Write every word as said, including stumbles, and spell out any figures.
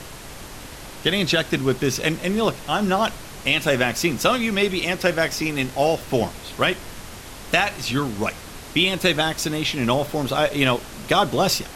Getting injected with this, and, and look, I'm not anti-vaccine. Some of you may be anti-vaccine in all forms, right? That is your right. Be anti-vaccination in all forms. I, you know, God bless you.